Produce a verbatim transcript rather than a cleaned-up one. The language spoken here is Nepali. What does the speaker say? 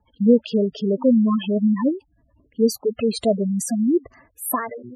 यो खेल खेलेको म हेर्ने है। यसको पृष्ठभूमि संगीत साह्रै